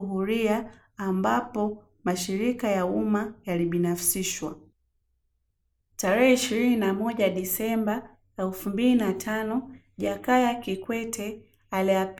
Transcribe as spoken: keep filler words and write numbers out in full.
huria ambapo mashirika ya umma yalibinafsishwa. Tarehe ishirini na moja Disemba elfu mbili na tano, Jakaya Kikwete aliapishwa